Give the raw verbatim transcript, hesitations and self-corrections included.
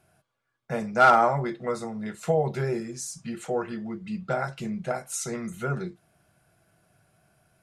And now it was only four days before he would be back in that same village.